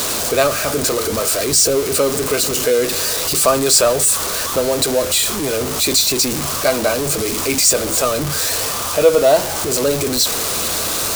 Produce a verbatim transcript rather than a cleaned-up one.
without having to look at my face. So if over the Christmas period you find yourself not wanting to watch, you know, Chitty Chitty Bang Bang for the eighty-seventh time, head over there. There's a link in the